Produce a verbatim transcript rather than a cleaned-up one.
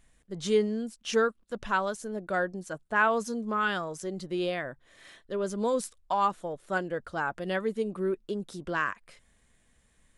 The jinns jerked the palace and the gardens a thousand miles into the air. There was a most awful thunderclap, and everything grew inky black.